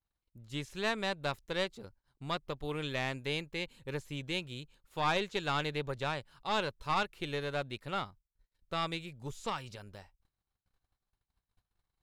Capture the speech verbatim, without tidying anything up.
जिसलै में दफतरै च म्हत्तवपूर्ण लैन-देन ते रसीदें गी फाइल च लाने दे बजाए हर थाह्‌र खिल्लरे दा दिक्खनां तां मिगी गुस्सा आई जंदा ऐ।